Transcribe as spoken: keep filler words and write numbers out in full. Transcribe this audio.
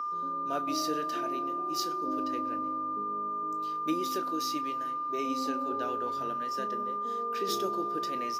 मा बिसोरो थारैनो इसोरखौ फोथायग्रानि बे इसोरखौ सिबिनाय बे इसोरखौ दाव दाव खालामनाय जादों ने ख्रिस्टखौ फोथायनाय